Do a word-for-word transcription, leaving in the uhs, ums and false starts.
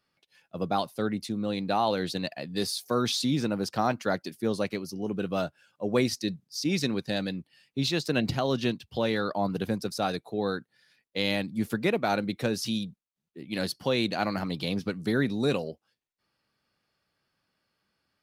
of about thirty-two million dollars. And this first season of his contract, it feels like it was a little bit of a, a wasted season with him. And he's just an intelligent player on the defensive side of the court. And you forget about him because he, you know, has played, I don't know how many games, but very little.